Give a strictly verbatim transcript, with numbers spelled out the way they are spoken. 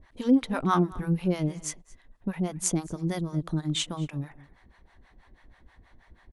She linked her arm through his. Her head sank a little upon his shoulder.